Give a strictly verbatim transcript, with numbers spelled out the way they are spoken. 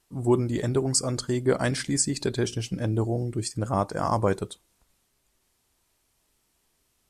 wurden die Änderungsanträge einschließlich der technischen Änderungen durch den Rat erarbeitet.